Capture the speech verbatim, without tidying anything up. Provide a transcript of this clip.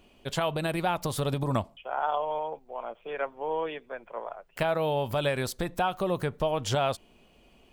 Ciao, ben arrivato su Radio Bruno. Ciao, buonasera a voi e ben trovati. Caro Valerio, spettacolo che poggia